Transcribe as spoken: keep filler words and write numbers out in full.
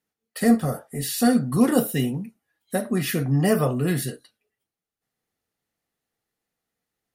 Temper is so good a thing that we should never lose it.